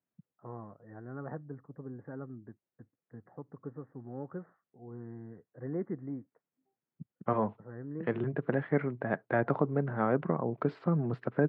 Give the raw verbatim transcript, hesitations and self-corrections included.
آه، يعني أنا باحب الكتب اللي فعلًا بت بت بتحُط قصص ومواقف وrelated ليك. آه، أنت فاهمني؟ اللي أنت في الآخر أنت ه أنت هتاخد منها عبرة أو قصة مستفادة